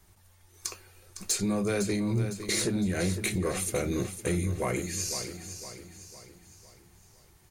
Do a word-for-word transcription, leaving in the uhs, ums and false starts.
Tynnodd e ddim lluniau cyn gorffen ei waith.